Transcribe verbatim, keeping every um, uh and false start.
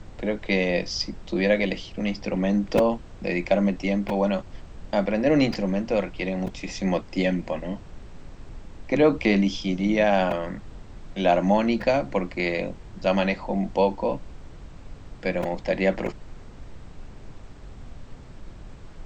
Creo que si tuviera que elegir un instrumento, dedicarme tiempo, bueno, aprender un instrumento requiere muchísimo tiempo, ¿no? Creo que elegiría la armónica porque ya manejo un poco, pero me gustaría